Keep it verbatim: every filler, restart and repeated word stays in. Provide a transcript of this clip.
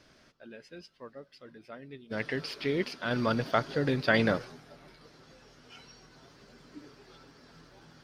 L S S products are designed in the United States and manufactured in China.